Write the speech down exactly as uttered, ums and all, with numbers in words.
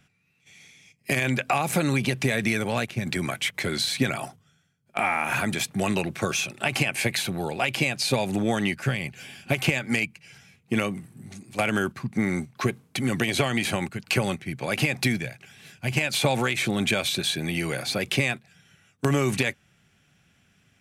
And often we get the idea that, well, I can't do much because, you know, uh, I'm just one little person. I can't fix the world. I can't solve the war in Ukraine. I can't make, you know, Vladimir Putin quit, you know, bring his armies home, quit killing people. I can't do that. I can't solve racial injustice in the U S. I can't remove debt.